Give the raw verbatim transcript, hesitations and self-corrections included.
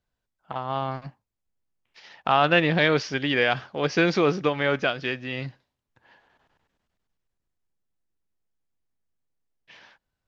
啊啊，那你很有实力的呀，我升硕士都没有奖学金。